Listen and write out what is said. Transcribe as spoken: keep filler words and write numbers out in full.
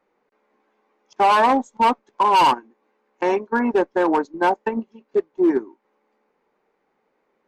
Charles hooked on, angry that there was nothing he could do.